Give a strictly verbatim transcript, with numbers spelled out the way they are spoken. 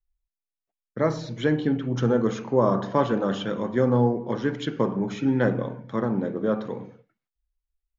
Wraz z brzękiem tłuczonego szkła twarze nasze owionął ożywczy podmuch silnego, porannego wiatru.